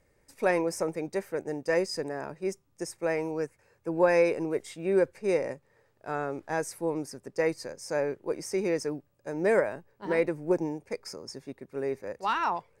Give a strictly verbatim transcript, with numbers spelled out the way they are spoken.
He's playing with something different than data now. He's displaying with the way in which you appear um, as forms of the data. So what you see here is a, a mirror uh-huh. made of wooden pixels, if you could believe it. Wow.